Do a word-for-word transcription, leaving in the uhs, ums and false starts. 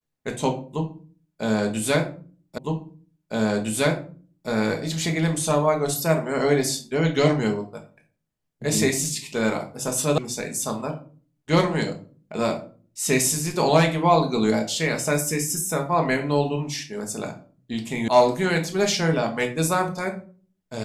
ve toplum, e, düzen, toplum, e, düzen e, hiçbir şekilde müsamaha göstermiyor. Öylesin diyor ve görmüyor bunları. Ve Hı. sessiz kitleler var. Mesela sırada mesela insanlar görmüyor. Ya da sessizliği de olay gibi algılıyor her şey. Ya sen sessizsen falan memnun olduğunu düşünüyor mesela. Ülkenin algı yönetimi de şöyle. Medya zaten